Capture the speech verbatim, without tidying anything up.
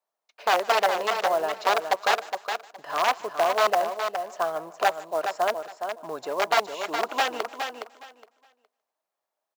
खेळगड्यांनी बॉलाचेर फकत फकत धा फुटां वयल्यान सामक्या फोर्सान म्हजे वटेन शूट मारली.